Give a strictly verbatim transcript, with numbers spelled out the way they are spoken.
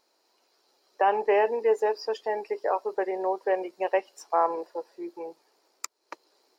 Dann werden wir selbstverständlich auch über den notwendigen Rechtsrahmen verfügen.